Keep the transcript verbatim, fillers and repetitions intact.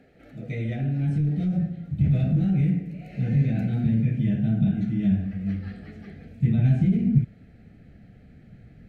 Oke, yang ngasih upah dibawa pulang ya, nanti nggak nambahin kegiatan panitia. Terima kasih.